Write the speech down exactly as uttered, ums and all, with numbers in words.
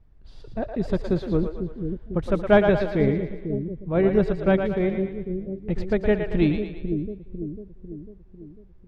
is successful, but subtract has failed. Why did the subtract fail? Expected three.